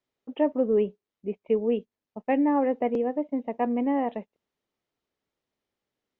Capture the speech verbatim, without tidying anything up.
reproduir, distribuir o fer-ne obres derivades sense cap mena de restricció.